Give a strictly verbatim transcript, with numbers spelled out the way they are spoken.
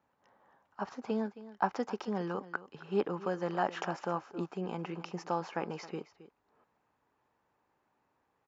After taking after taking a look, he head over the large cluster of eating and drinking stalls right next to it.